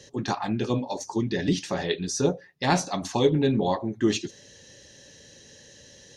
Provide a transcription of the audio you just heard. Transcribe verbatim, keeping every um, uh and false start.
unter anderem aufgrund der Lichtverhältnisse erst am folgenden Morgen durchgeführt.